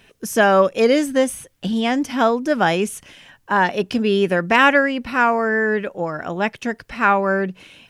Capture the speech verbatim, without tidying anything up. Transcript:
So it is this handheld device. Uh, it can be either battery powered or electric powered.